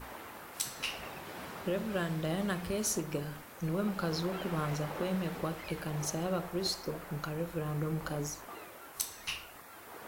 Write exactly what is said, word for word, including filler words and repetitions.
Reverand Diana Kesiga niwe mukazi w'okubanza kwemekwa ekkanisa y'abakrisitu nka Reverand omukazi.